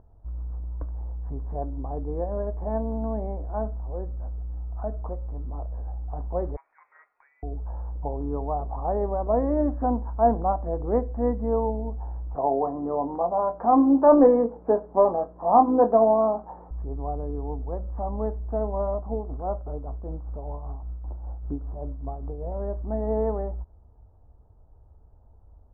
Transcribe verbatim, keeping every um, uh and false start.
She said, my dear Henry, I've heard, I've quickened my, I've waited for you have high relation, I'm not enriched you. So when your mother come to me, just run her from the door. She'd rather you were with some richer world whose wealth they got in store. She said, my dearest Mary,